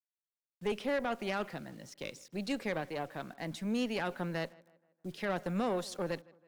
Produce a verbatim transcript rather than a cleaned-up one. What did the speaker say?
they care about the outcome in this case. We do care about the outcome. And to me, the outcome that we care about the most, or that